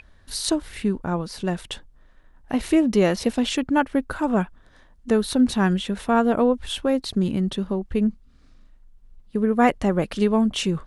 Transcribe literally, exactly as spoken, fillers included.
So few hours left. I feel, dear, as if I should not recover, though sometimes your father overpersuades me into hoping. You will write directly, won't you?